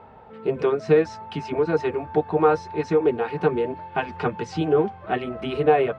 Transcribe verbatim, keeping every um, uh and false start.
Entonces quisimos hacer un poco más ese homenaje también al campesino, al indígena de a